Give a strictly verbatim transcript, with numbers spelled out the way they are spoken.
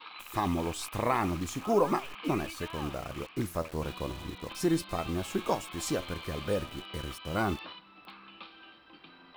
Famolo strano di sicuro, ma non è secondario il fattore economico. Si risparmia sui costi sia perché alberghi e ristoranti